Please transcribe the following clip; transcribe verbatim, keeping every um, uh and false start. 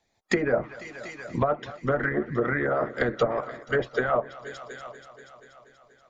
Tira, bat berri berria eta bestea.